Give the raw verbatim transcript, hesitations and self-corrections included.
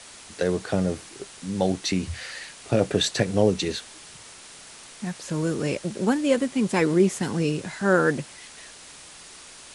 They were kind of multi-purpose technologies. Absolutely. One of the other things I recently heard